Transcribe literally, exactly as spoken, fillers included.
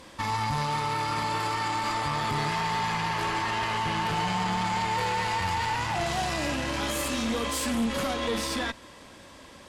I see your true color shine.